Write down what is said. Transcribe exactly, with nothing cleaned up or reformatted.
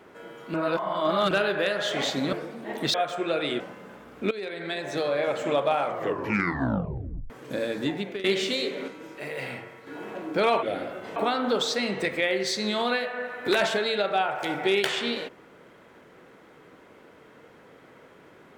No, non andare verso il Signore, e stava sulla riva. Lui era in mezzo, era sulla barca eh, di, di pesci, eh, però quando sente che è il Signore, lascia lì la barca, i pesci,